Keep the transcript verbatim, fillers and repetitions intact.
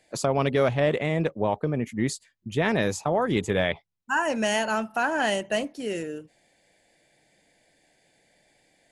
So I want to go ahead and welcome and introduce Janice. How are you today? Hi, Matt. I'm fine. Thank you.